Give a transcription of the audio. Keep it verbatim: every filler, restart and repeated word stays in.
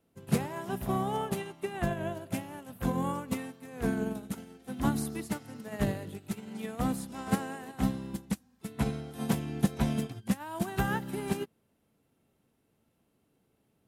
California girl, California girl, there must be something magic in your smile. Now when I came